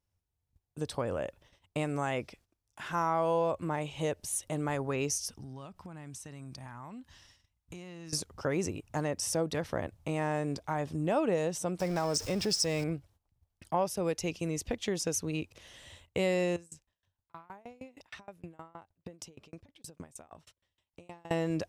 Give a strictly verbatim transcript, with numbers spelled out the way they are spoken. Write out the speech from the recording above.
the toilet and like how my hips and my waist look when I'm sitting down is crazy, and it's so different. And I've noticed something that was interesting also with taking these pictures this week is I have not been taking pictures of myself. And